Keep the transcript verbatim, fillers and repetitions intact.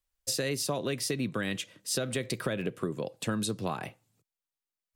S A Salt Lake City branch, subject to credit approval. Terms apply.